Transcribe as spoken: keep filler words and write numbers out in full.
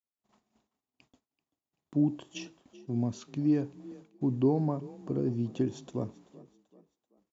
путч в москве у дома правительства